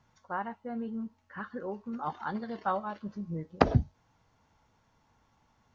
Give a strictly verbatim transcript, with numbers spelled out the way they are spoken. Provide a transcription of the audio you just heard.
quaderförmigen Kachelofen auch andere Bauarten sind möglich.